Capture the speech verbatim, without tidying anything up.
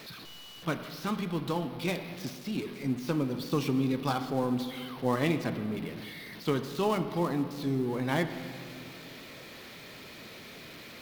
But some people don't get to see it in some of the social media platforms or any type of media. So it's so important to, and I've